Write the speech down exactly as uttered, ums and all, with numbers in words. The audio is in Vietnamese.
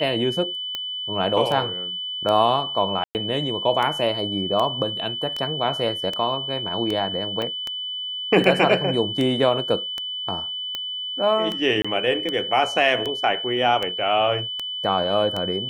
là dư sức, còn lại đổ xăng. Ồ, Đó, còn lại nếu như mà có vá xe hay gì đó bên anh chắc chắn vá xe sẽ có cái mã quy rờ để anh quét, chứ tại sao lại không dùng chi cho nó cực. À, cái đó. gì mà đến cái việc vá xe mà cũng xài quy rờ vậy trời. Trời ơi, thời điểm